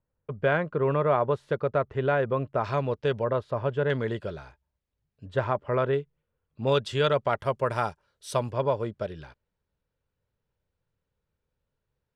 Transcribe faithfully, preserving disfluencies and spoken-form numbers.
Bank ଋଣର ଆବଶ୍ୟକତା ଥିଲା ଏବଂ ତାହା ମୋତେ ବଡ଼ ସହଜରେ ମିଳିଗଲା, ଯାହା ଫଳରେ ମୋ ଝିଅର ପାଠପଢ଼ା ସମ୍ଭବ ହୋଇପାରିଲା ।